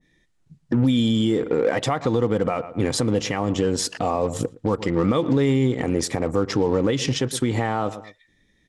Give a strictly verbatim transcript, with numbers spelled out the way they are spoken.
we, I talked a little bit about, you know, some of the challenges of working remotely and these kind of virtual relationships we have.